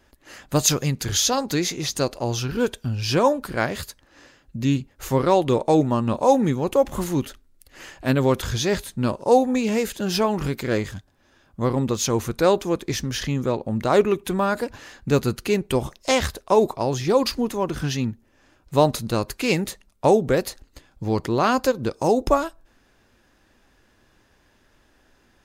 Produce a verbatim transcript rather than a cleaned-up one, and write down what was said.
Wat zo interessant is, is dat als Rut een zoon krijgt, die vooral door oma Naomi wordt opgevoed. En er wordt gezegd, Naomi heeft een zoon gekregen. Waarom dat zo verteld wordt, is misschien wel om duidelijk te maken dat het kind toch echt ook als Joods moet worden gezien. Want dat kind, Obed, wordt later de opa